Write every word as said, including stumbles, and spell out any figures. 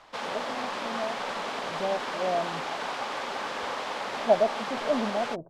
Dat, um, ja, dat is dus ongemakkelijk.